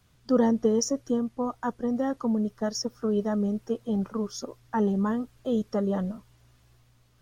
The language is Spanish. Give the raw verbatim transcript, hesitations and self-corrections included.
Durante ese tiempo aprende a comunicarse fluidamente en ruso, alemán e italiano.